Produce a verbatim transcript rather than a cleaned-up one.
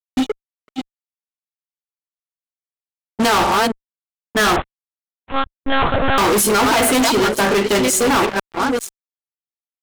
Não, não. Não, isso não faz sentido. Você tá acreditando nisso, não?